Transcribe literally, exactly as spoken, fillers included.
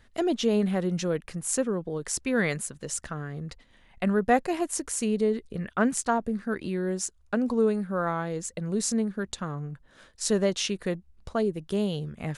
Emma Jane had enjoyed considerable experience of this kind, and Rebecca had succeeded in unstopping her ears, ungluing her eyes, and loosening her tongue, so that she could play the game after